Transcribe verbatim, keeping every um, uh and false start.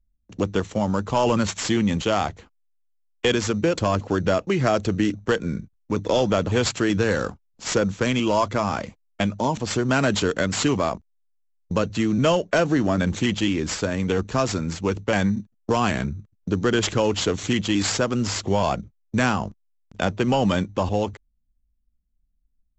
with their former colonists' Union Jack. "It is a bit awkward that we had to beat Britain, with all that history there," said Fanny Lockeye, an officer manager in Suva. "But you know everyone in Fiji is saying they're cousins with Ben Ryan, the British coach of Fiji's Sevens squad, now. At the moment the Hulk